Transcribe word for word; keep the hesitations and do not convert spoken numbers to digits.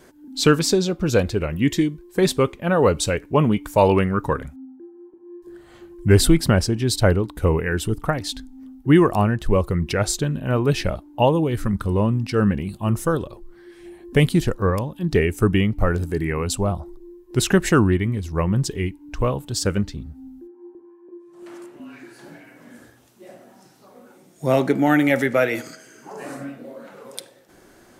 Services are presented on YouTube, Facebook, and our website one week following recording. This week's message is titled Co-Heirs with Christ. We were honored to welcome Justin and Alicia all the way from Cologne, Germany on furlough. Thank you to Earl and Dave for being part of the video as well. The scripture reading is Romans eight, twelve to seventeen. Well, good morning, everybody.